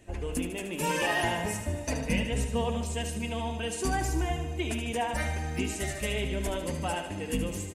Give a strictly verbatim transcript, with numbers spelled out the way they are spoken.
Ni me miras, que desconoces mi nombre, eso es mentira. Dices que yo no hago parte de los